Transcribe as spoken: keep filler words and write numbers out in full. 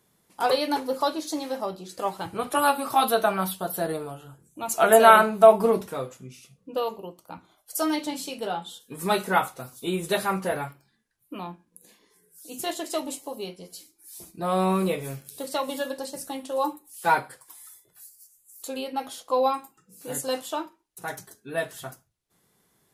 Ale jednak wychodzisz, czy nie wychodzisz? Trochę. No trochę wychodzę tam na spacery może. Na spacery. Ale na, do ogródka oczywiście. Do ogródka. W co najczęściej grasz? W Minecrafta i w The Huntera. No. I co jeszcze chciałbyś powiedzieć? No nie wiem. Czy chciałbyś, żeby to się skończyło? Tak. Czyli jednak szkoła jest tak. lepsza? Tak, lepsza.